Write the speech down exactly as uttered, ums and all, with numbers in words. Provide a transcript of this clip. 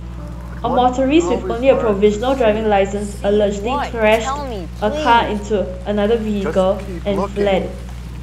A motorist with only a provisional driving license allegedly crashed a car into another vehicle and fled.